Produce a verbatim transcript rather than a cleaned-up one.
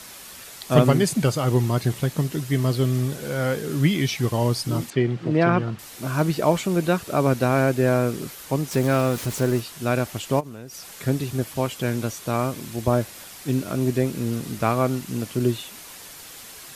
Von ähm, wann ist denn das Album, Martin? Vielleicht kommt irgendwie mal so ein äh, Reissue raus nach zehn, fünfzehn ja, Jahren. Ja, habe ich auch schon gedacht, aber da der Frontsänger tatsächlich leider verstorben ist, könnte ich mir vorstellen, dass da, wobei in Angedenken daran natürlich